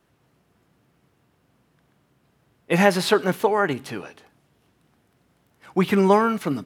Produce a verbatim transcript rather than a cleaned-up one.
It has a certain authority to it. We can learn from the